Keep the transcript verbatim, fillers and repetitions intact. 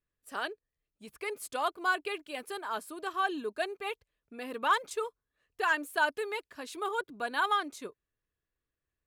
ژھن یتھ کٔنۍ stock market کینژن آسودٕ حال لوٗکن پیٹھ مہربان چھُ تہٕ امہ ساتہٕ مےٚ خشمہ ہوٚت بناوان چھُ۔